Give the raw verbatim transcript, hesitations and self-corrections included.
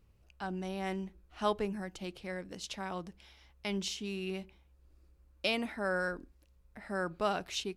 a man helping her take care of this child. And she, in her her book, she